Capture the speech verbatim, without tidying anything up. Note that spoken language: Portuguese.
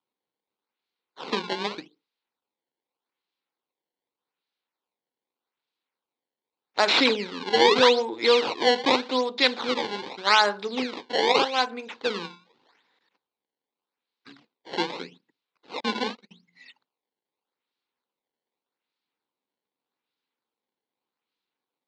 Assim, eu, eu, eu tento, tento ver há domingos para ela, há domingos para mim.